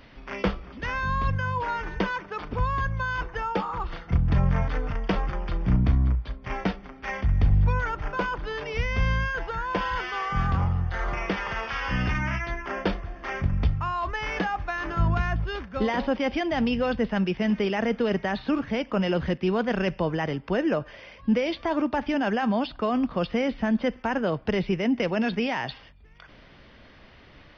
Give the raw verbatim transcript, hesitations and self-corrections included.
La Asociación de Amigos de San Vicente y la Retuerta surge con el objetivo de repoblar el pueblo. De esta agrupación hablamos con José Sánchez Pardo, presidente. Buenos días.